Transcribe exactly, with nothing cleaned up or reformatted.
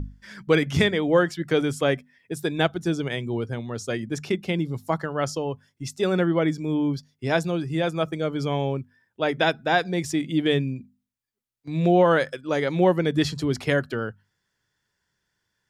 But again, it works because it's like, it's the nepotism angle with him where it's like, this kid can't even fucking wrestle. He's stealing everybody's moves. He has no, he has nothing of his own. Like that, that makes it even more like more of an addition to his character.